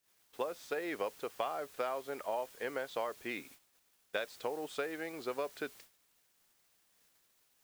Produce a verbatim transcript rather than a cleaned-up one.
plus save up to five thousand dollars off M S R P. That's total savings of up to